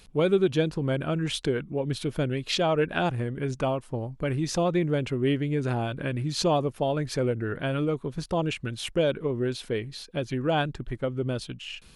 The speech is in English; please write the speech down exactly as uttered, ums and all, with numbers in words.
Whether the gentleman understood what Mister Fenwick shouted at him is doubtful, but he saw the inventor waving his hand, and he saw the falling cylinder, and a look of astonishment spread over his face as he ran to pick up the message.